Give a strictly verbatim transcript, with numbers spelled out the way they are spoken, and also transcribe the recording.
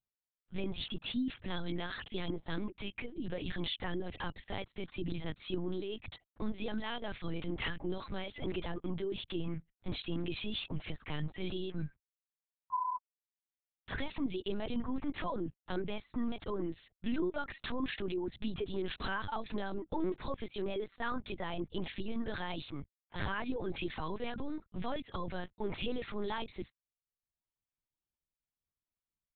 Wenn sich die tiefblaue Nacht wie eine Samtdecke über ihren Standort abseits der Zivilisation legt und Sie am Lagerfeuer den Tag nochmals in Gedanken durchgehen, entstehen Geschichten fürs ganze Leben. Treffen Sie immer den guten Ton, am besten mit uns. Bluebox Tonstudios bietet Ihnen Sprachaufnahmen und professionelles Sounddesign in vielen Bereichen. Radio- und T V-Werbung, Voice-Over und Telefon-Live-System.